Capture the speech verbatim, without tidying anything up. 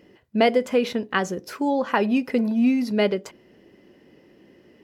meditation as a tool, how you can use meditation